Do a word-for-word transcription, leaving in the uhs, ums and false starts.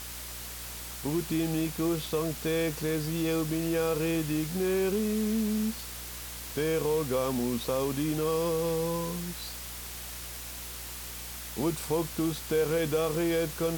Utimicus sancte ecclesiae ubinia redigneris, te rogamus audi nos. Ut fructus terre dari et